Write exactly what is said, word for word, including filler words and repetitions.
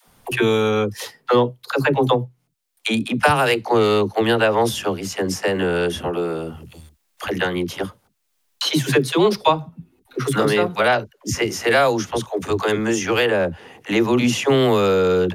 Donc, euh, non, non, très très content. Il, il part avec euh, combien d'avance sur Christiansen euh, sur le après le dernier tir? six ou sept secondes, je crois. Quelque chose non, comme mais ça. Voilà, c'est là où je pense qu'on peut quand même mesurer l'évolution euh,